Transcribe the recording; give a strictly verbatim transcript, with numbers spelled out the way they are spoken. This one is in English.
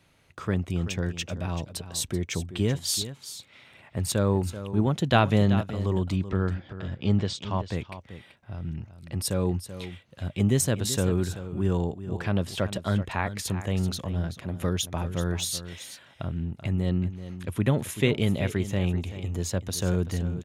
Corinthian church about spiritual gifts. And so we want to dive in a little deeper uh, in this topic. Um, and so uh, in this episode, we'll we'll kind of start to unpack some things on a kind of verse by verse. Um, and then if we don't fit in everything in this episode, then